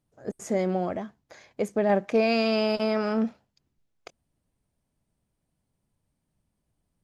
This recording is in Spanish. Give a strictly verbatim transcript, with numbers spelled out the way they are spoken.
se demora. Esperar que,